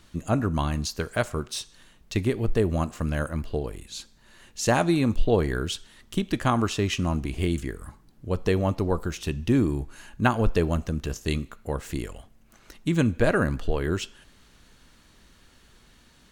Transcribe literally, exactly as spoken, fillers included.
undermines their efforts to get what they want from their employees. Savvy employers keep the conversation on behavior, what they want the workers to do, not what they want them to think or feel. Even better employers